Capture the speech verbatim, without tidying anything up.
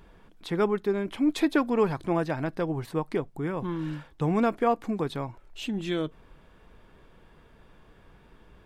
제가 볼 때는 총체적으로 작동하지 않았다고 볼 수밖에 없고요. 음. 너무나 뼈아픈 거죠. 심지어